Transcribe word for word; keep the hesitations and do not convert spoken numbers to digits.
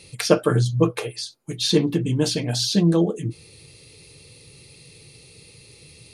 except for his bookcase, which seemed to be missing a single